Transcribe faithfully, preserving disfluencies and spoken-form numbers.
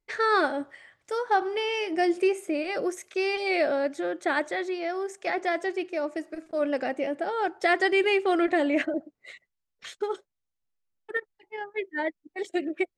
हाँ, तो हमने गलती से उसके अ, जो चाचा जी हैं उसके चाचा जी के ऑफ़िस में फ़ोन लगा दिया था और चाचा जी ने ही फ़ोन उठा लिया। तो हमें डाँटने लगे।